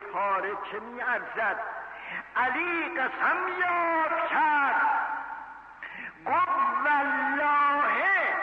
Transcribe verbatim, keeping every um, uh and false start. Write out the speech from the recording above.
کار چه می ارزد علی قسم یاد کرد گفت والله